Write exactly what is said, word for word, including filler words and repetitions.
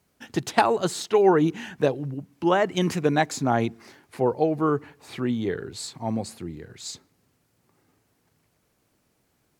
to tell a story that bled into the next night for over three years, almost three years.